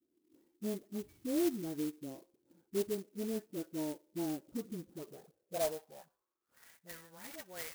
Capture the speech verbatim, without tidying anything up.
And I shared my results with an inner circle uh, coaching program that I was in. Now, right away,